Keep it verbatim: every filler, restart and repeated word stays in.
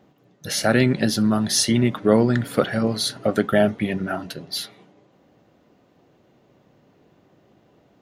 The setting is among scenic rolling foothills of the Grampian Mountains.